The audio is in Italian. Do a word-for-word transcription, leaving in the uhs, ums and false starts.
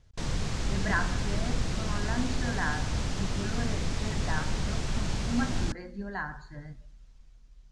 Le bracche sono lanceolate di colore verdastro con sfumature violacee.